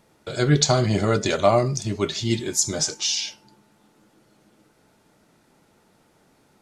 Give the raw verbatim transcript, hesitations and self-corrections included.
Every time he heard the alarm, he would heed its message.